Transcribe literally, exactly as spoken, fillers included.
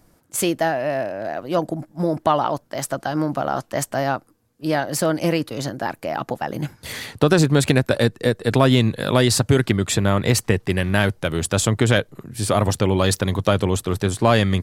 siitä jonkun muun palautteesta tai mun palautteesta ja, ja se on erityisen tärkeä apuväline. Totesit myöskin, että et, et, et lajin, lajissa pyrkimyksenä on esteettinen näyttävyys. Tässä on kyse siis arvostelulajista, niin kuin taitoluistelusta tietysti laajemmin,